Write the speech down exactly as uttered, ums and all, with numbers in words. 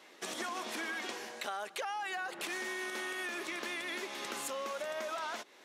輝く